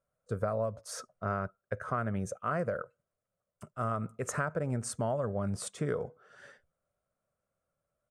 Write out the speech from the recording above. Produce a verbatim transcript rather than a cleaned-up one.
developed uh, economies either. Um, it's happening in smaller ones too.